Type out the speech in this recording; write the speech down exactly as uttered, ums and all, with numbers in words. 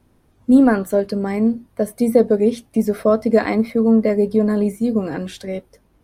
Niemand sollte meinen, dass dieser Bericht die sofortige Einführung der Regionalisierung anstrebt.